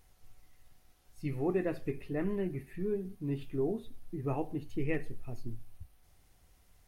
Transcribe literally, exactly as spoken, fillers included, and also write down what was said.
Sie wurde das beklemmende Gefühl nicht los, überhaupt nicht hierher zu passen.